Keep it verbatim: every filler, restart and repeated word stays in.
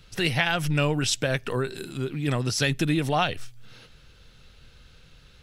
They have no respect or, you know, the sanctity of life.